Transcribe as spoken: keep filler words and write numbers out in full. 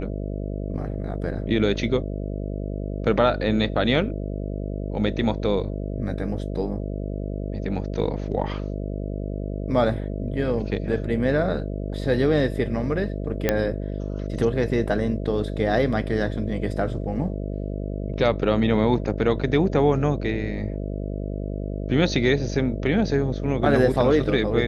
Vale, me da pena. ¿Y lo de chico? Pero para, ¿en español? ¿O metimos todo? Metemos todo. Metemos todo. Fuah. Vale, yo ¿Qué? de primera, o sea, yo voy a decir nombres porque eh, si tengo que decir talentos que hay, Michael Jackson tiene que estar, supongo. Claro, pero a mí no me gusta. Pero que te gusta a vos, ¿no? Que primero si querés hacer, primero hacemos uno que vale, nos gusta a nosotros y después